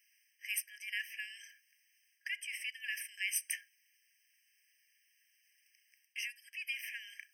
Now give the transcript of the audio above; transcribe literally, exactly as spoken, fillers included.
répondit la fleur. Que tu fais dans la forest? Je groupis des fleurs.